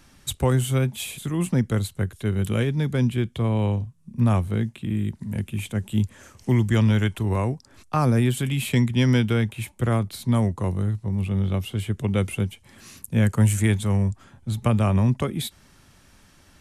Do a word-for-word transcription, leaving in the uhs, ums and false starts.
spojrzeć z różnej perspektywy. Dla jednych będzie to nawyk i jakiś taki ulubiony rytuał, ale jeżeli sięgniemy do jakichś prac naukowych, bo możemy zawsze się podeprzeć jakąś wiedzą zbadaną, to ist-